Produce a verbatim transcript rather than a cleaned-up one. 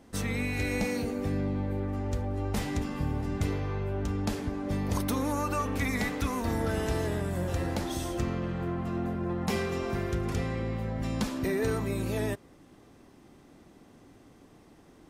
Por tudo que tu és, eu me rendo.